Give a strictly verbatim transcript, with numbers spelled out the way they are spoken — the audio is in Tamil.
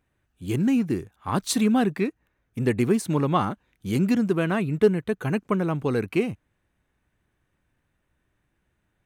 என்ன இது ஆச்சரியமா இருக்கு! இந்த டிவைஸ் மூலமா எங்கிருந்து வேணா இன்டர்நெட்ட கனெக்ட் பண்ணலாம் போல இருக்கே!